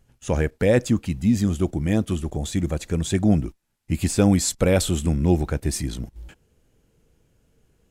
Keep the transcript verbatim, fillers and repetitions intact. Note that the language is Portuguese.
só repete o que dizem os documentos do Concílio Vaticano segundo e que são expressos no Novo Catecismo.